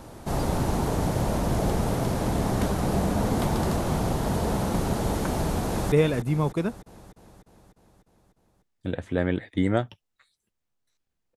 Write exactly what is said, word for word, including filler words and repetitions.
اللي هي القديمة وكده. الافلام القديمه